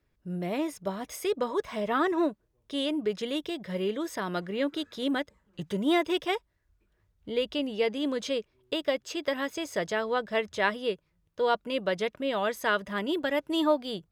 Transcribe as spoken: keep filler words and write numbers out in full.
मैं इस बात से बहुत हैरान हूँ कि इन बिजली के घरेलू सामग्रियों की कीमत इतनी अधिक है, लेकिन यदि मुझे एक अच्छी तरह से सजा हुआ घर चाहिए तो अपने बजट में और सावधानी बरतनी होगी।